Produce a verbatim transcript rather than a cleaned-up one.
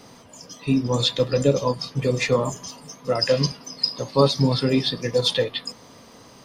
He was the brother of Joshua Barton, the first Missouri Secretary of State.